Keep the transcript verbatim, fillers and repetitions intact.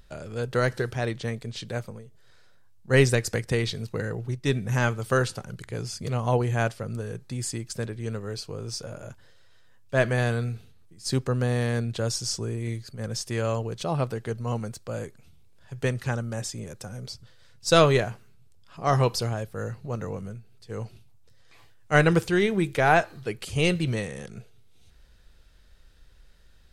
uh, the director, Patty Jenkins, she definitely raised expectations where we didn't have the first time, because, you know, all we had from the D C Extended Universe was uh, Batman, Superman, Justice League, Man of Steel, which all have their good moments, but have been kind of messy at times. So, yeah, our hopes are high for Wonder Woman, too. All right, number three, we got The Candyman.